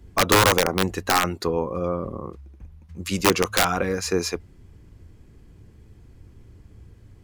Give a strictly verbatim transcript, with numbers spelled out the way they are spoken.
adoro veramente tanto uh, videogiocare, se, se